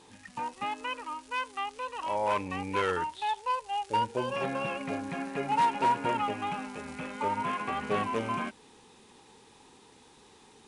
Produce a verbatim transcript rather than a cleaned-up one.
Oh, nerds.